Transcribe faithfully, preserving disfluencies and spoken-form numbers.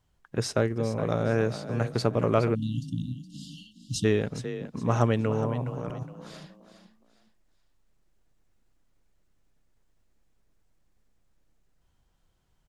Exacto, ahora es una excusa para hablar con ellos. Sí, más a menudo, ¿verdad?